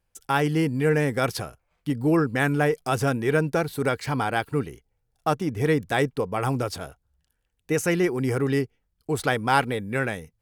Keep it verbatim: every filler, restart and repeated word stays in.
आईले निर्णय गर्छ कि गोल्डम्यानलाई अझ निरन्तर सुरक्षामा राख्नुले अति धेरै दायित्व बढाउँदछ, त्यसैले उनीहरूले उसलाई मार्ने निर्णय